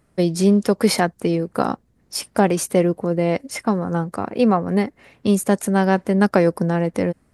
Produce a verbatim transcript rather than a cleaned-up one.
ぱり人徳者っていうか、しっかりしてる子で、しかもなんか今もね、インスタつながって仲良くなれてる。